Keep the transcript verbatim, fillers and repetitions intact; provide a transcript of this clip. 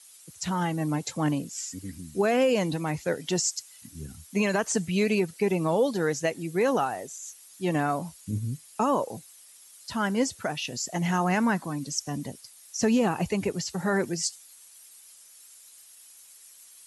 time in my twenties, mm-hmm. way into my thirties. Just, yeah. you know, that's the beauty of getting older, is that you realize, you know, mm-hmm. oh, time is precious, and how am I going to spend it? So yeah, I think it was for her, it was